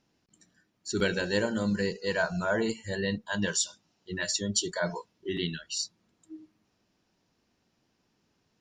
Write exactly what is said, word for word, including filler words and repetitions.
Su verdadero nombre era Mary Helen Anderson, y nació en Chicago, Illinois.